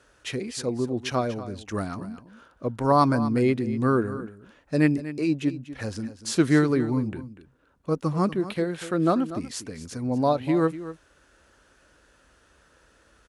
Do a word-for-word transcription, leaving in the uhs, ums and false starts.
Chase, a little child is drowned, a Brahmin maiden murdered, and an aged peasant severely wounded. But the hunter cares for none of these things and will not hear of